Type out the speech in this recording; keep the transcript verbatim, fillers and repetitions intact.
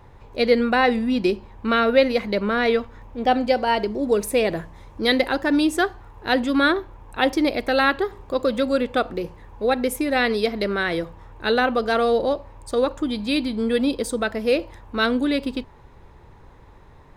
eɗen mbawi wiide ma wel yahde maayo ngam jaɓade ɓuuɓol seeɗa ñande alkamisa aljuma altine e talata koko jogori toɓɗe wadde sirani yahde maayo alarba garowo o so waktuji jeeɗiɗi joni e subaka he ma nguleki